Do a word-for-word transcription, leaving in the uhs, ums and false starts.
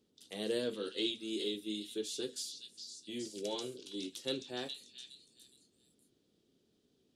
Adev or A D A V Fish six, you've won the ten pack